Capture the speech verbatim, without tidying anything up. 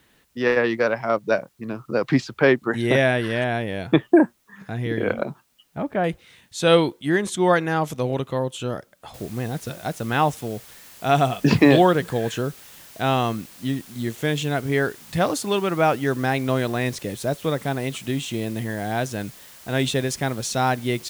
Yeah, you gotta have that, you know, that piece of paper. Yeah, yeah, yeah. I hear yeah. you. Okay, so you're in school right now for the horticulture. Oh man, that's a that's a mouthful. Uh, yeah. Horticulture. Um, you you're finishing up here. Tell us a little bit about your Magnolia Landscapes. That's what I kind of introduced you in here as, and I know you said it's kind of a side gig.